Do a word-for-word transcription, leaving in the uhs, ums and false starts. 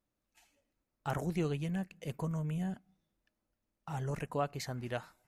Argudio gehienak ekonomia alorrekoak izan dira.